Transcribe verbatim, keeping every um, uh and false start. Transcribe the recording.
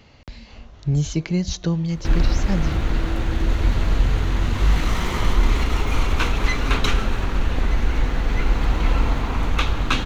Не секрет, что у меня теперь в саде.